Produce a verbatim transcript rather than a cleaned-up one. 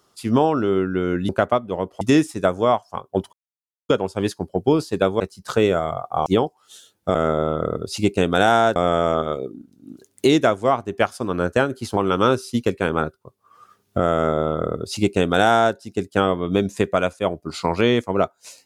effectivement, le, le, l'incapable de reprendre. L'idée, c'est d'avoir, enfin, en tout cas, dans le service qu'on propose, c'est d'avoir attitré à, à un client, euh, si quelqu'un est malade, euh, et d'avoir des personnes en interne qui sont dans la main si quelqu'un est malade, quoi. Euh, si quelqu'un est malade, si quelqu'un même fait pas l'affaire, on peut le changer. Enfin voilà.